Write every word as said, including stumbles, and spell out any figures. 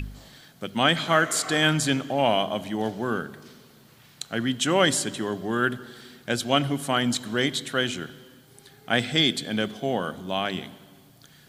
But my heart stands in awe of your word. I rejoice at your word as one who finds great treasure. I hate and abhor lying.